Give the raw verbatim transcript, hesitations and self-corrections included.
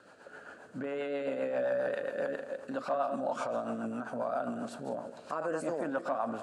بلقاء مؤخرا نحو أسبوع. عبر زوم. يمكن لقاء عبر